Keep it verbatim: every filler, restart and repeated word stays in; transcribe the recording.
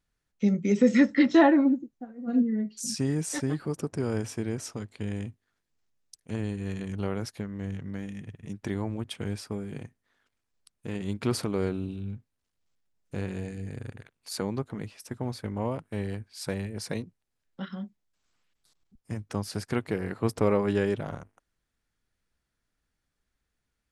que empieces a escuchar música de One Direction. Sí, sí, justo te iba a decir eso, que eh, la verdad es que me, me intrigó mucho eso de, eh, incluso lo del eh, segundo que me dijiste, ¿cómo se llamaba? Eh, Sa- Zayn. Ajá. Entonces creo que justo ahora voy a ir a,